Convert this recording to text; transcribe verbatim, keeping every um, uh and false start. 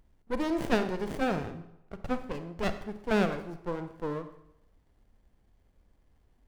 Within sound of the sign, a coffin decked with flowers was borne forth.